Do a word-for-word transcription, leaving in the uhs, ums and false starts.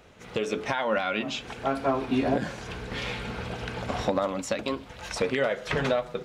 There's a power outage. F L E S. Hold on one second. So here I've turned off the